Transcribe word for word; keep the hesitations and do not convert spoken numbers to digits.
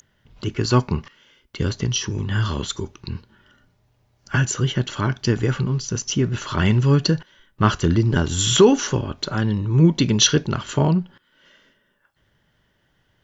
dicke Socken, die aus den Schuhen herausguckten. Als Richard fragte, wer von uns das Tier befreien wollte, machte Linda sofort einen mutigen Schritt nach vorn